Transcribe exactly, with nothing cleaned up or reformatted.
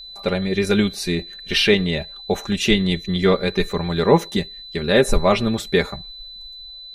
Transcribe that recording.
авторами резолюции решение о включении в нее этой формулировки является важным успехом.